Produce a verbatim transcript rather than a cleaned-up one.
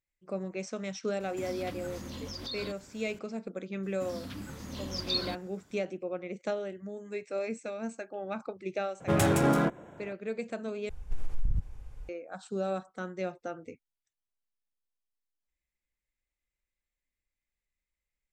como que eso me ayuda en la vida diaria, obviamente. Pero sí hay cosas que, por ejemplo, como que la angustia, tipo con el estado del mundo y todo eso, va a ser como más complicado sacarlo. Pero creo que estando bien eh, ayuda bastante, bastante.